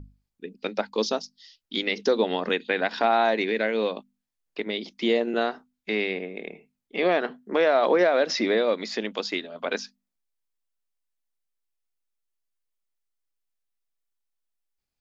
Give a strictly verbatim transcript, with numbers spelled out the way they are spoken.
de tantas cosas y necesito como re- relajar y ver algo que me distienda. eh, y bueno, voy a, voy a ver si veo Misión Imposible, me parece.